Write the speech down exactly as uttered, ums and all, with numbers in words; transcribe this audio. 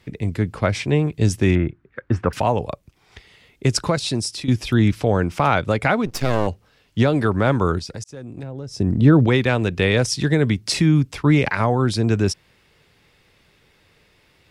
in good questioning is the is the follow-up. It's questions two, three, four, and five. Like I would tell younger members, I said, now listen, you're way down the dais. You're going to be two, three hours into this.